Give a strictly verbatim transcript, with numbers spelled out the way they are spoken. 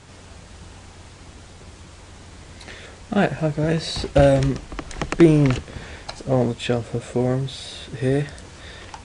Alright, hi guys, um, been on the Chelford forums here,